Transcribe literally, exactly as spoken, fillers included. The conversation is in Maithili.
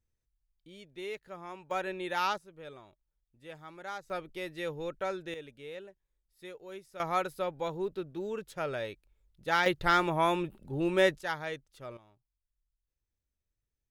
ई देखि हम बड़ निराश भेलहुँ जे हमरासभकेँ जे होटल देल गेल से ओहि सहरसँ बहुत दूर छलैक जाहिठाम हम घुमय चाहैत छलहुँ।